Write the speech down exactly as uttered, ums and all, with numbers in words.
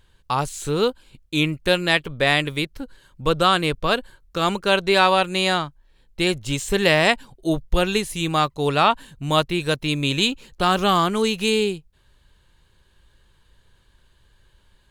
अस internet bandwidth बधाने पर कम्म करदे आवा 'रने आं ते जिसलै उप्परली सीमा कोला मती गति मिली तां र्‌हान होई गे।